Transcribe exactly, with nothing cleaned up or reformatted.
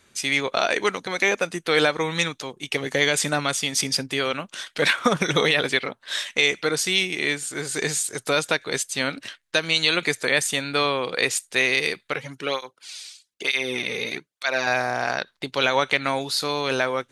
Si digo, ay, bueno, que me caiga tantito, él abro un minuto y que me caiga así nada más sin, sin sentido, ¿no? Pero luego ya lo cierro. Eh, pero sí, es, es, es, es toda esta cuestión. También yo lo que estoy haciendo, este, por ejemplo, eh, para tipo el agua que no uso, el agua